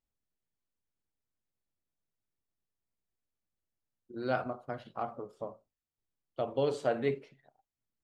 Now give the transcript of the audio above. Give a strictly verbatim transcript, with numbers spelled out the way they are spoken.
لا ما فيهاش حرف الخاء. طب بص هديك